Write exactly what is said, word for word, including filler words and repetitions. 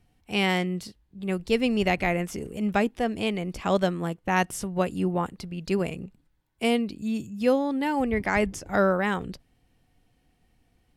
and, you know, giving me that guidance. Invite them in and tell them like that's what you want to be doing. And y- you'll know when your guides are around.